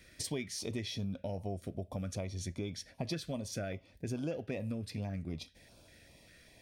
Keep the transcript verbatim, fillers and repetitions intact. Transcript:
This week's edition of All Football Commentators are Gigs. I just want to say there's a little bit of naughty language.